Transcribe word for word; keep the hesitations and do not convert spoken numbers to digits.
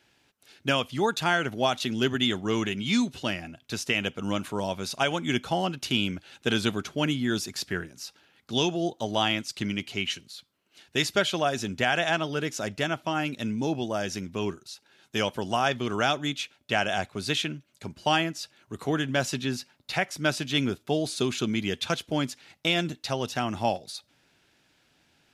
Now, if you're tired of watching liberty erode and you plan to stand up and run for office, I want you to call on a team that has over twenty years experience. Global Alliance Communications. They specialize in data analytics, identifying and mobilizing voters. They offer live voter outreach, data acquisition, compliance, recorded messages, text messaging with full social media touchpoints, and teletown halls.